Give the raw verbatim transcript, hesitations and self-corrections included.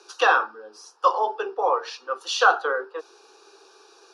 cameras, the open portion of the shutter can